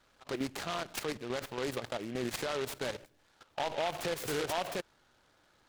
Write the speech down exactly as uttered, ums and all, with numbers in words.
but you can't treat the referees like that. You need to show respect. I've, I've tested it. I've tested